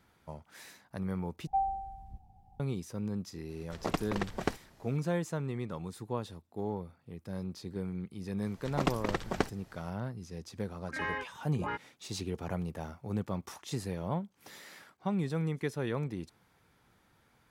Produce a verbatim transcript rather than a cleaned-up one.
어, 아니면 뭐 피형이 있었는지 어쨌든 공사일삼님이 너무 수고하셨고 일단 지금 이제는 끝난 것 같으니까 이제 집에 가가지고 편히 쉬시길 바랍니다. 오늘 밤 푹 쉬세요. 황유정님께서 영디